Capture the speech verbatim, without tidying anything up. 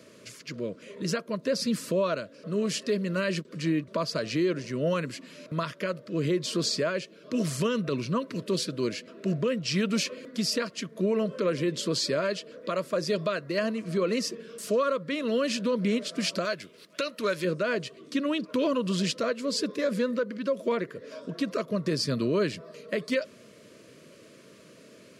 de futebol. Eles acontecem fora, nos terminais de, de passageiros, de ônibus, marcado por redes sociais, por vândalos, não por torcedores, por bandidos que se articulam pelas redes sociais para fazer baderna e violência fora, bem longe do ambiente do estádio. Tanto é verdade que no entorno dos estádios você tem a venda da bebida alcoólica. O que está acontecendo hoje é que